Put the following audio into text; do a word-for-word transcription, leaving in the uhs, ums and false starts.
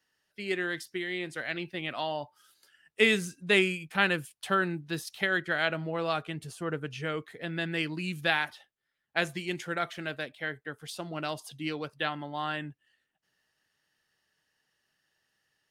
theater experience or anything at all, is they kind of turn this character Adam Warlock into sort of a joke, and then they leave that as the introduction of that character for someone else to deal with down the line.